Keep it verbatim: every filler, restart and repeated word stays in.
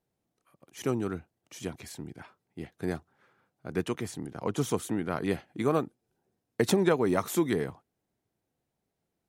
출연료를 주지 않겠습니다. 예, 그냥 내쫓겠습니다. 어쩔 수 없습니다. 예, 이거는 애청자와의 약속이에요.